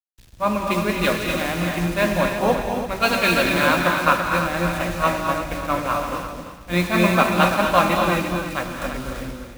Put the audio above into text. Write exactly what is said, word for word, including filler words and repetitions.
ว่ามึงกินก๋วยเตี๋ยวใช่ไหมมึงกินเส้นหมดปุ๊บมันก็จะเป็นเหลือน้ำกับผักใช่ไหมใส่ข้าวมันเป็นเกาเหลาอันนี้แค่มึงแบบรับขั้นตอนนี้ไปใส่ไปเลย